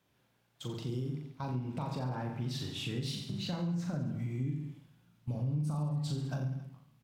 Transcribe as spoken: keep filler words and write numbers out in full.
主题和大家来彼此学习，相称于蒙召之恩。